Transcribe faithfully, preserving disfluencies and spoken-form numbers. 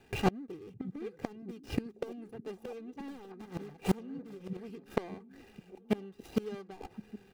can be. It can be two things at the same time. It can be grateful and feel that